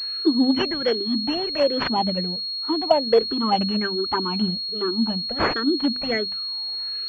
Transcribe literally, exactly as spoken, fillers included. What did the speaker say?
ಹೋಗಿದೂರಲ್ಲಿ ಬೇರೆ ಬೇರೆ ಸ್ವಾದಗಳು ಹದವಾಗಿ ಬೆರ್ತಿರೋ ಅಡುಗೆನ ಊಟ ಮಾಡಿ ನಂಗಂತೂ ಸಂತೃಪ್ತಿ ಆಯ್ತು.